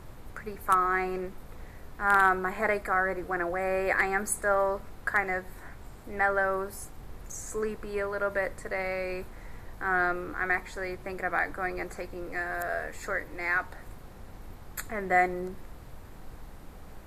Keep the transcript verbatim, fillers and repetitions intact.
pretty fine. Um, my headache already went away. I am still kind of mellow, sleepy a little bit today. Um, I'm actually thinking about going and taking a short nap and then